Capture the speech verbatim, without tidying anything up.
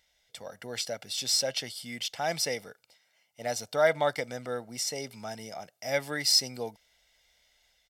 to our doorstep is just such a huge time saver. And as a Thrive Market member, we save money on every single